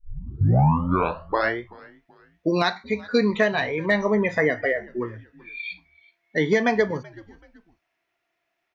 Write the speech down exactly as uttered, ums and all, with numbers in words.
ไปกูงัดให้ขึ้นแค่ไหนแม่งก็ไม่มีใครอยากไปอย่างกูเลยไอ้เหี้ยแม่งจะหมด